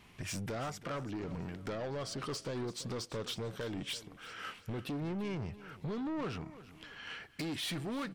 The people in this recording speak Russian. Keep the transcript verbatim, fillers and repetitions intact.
Да, с проблемами. Да, у нас их остается достаточное количество. Но, тем не менее, мы можем. И сегодня